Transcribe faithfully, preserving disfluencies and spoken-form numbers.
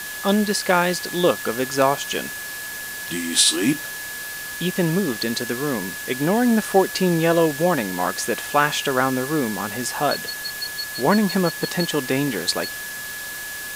undisguised look of exhaustion. Do you sleep? Ethan moved into the room, ignoring the fourteen yellow warning marks that flashed around the room on his H U D, warning him of potential dangers like